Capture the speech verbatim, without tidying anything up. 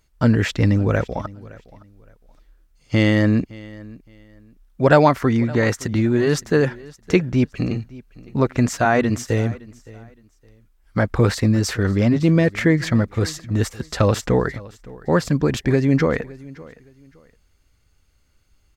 understanding what I want. And what I want for you guys to do is to dig deep and look inside and say, am I posting this for vanity metrics, or am I posting this to tell a story? Or simply just because you enjoy it?